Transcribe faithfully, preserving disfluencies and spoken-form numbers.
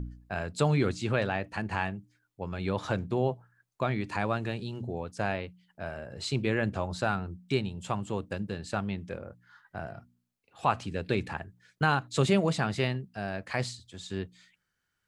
呃，终于有机会来谈谈我们有很多关于台湾跟英国在呃性别认同上、电影创作等等上面的呃话题的对谈。那首先我想先呃开始就是